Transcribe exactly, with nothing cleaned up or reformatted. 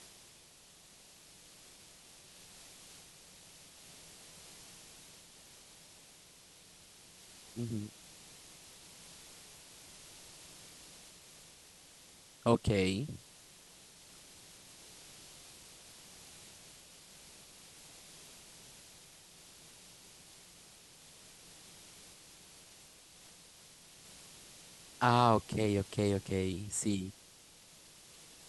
Mhm. Ok. Ah, ok, ok, ok. Sí.